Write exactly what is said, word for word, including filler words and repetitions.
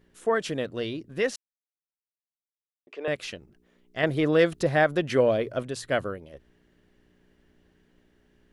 Fortunately, this connection, and he lived to have the joy of discovering it.